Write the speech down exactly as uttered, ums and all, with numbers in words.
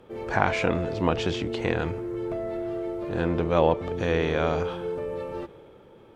passion as much as you can and develop a uh,